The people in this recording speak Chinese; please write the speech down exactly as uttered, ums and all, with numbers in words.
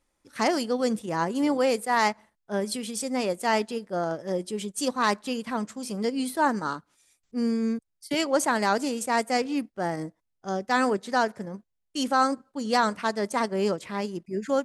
还有一个问题啊，因为我也在呃，就是现在也在这个呃，就是计划这一趟出行的预算嘛，嗯，所以我想了解一下，在日本，呃，当然我知道可能地方不一样，它的价格也有差异。比如说